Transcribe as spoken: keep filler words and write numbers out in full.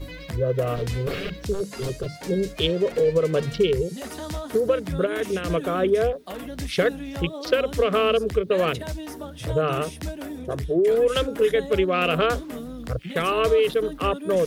यदा एकस्मिन् एव ओवर मध्ये स्टुवर्ट ब्राड नामकाय षट् सिक्सर प्रहारं कृतवान् तदा सम्पूर्णं क्रिकेट परिवारः हर्षावेशम् आप्नोत्।